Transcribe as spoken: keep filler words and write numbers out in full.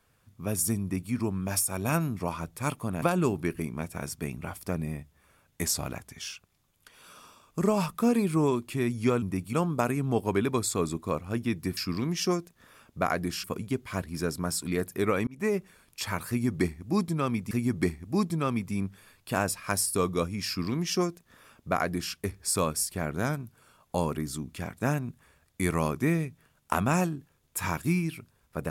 و زندگی رو مثلا راحت تر کنن ولو به قیمت از بین رفتن اصالتش. راهکاری رو که یالندگیلان برای مقابله با سازوکارهای دف شروع می شد، بعدش فایی پرهیز از مسئولیت ارائه میده، چرخه بهبود نامیدیم بهبود نامیدیم که از هست‌آگاهی شروع می شد، بعدش احساس کردن، آرزو کردن، اراده، عمل، تغییر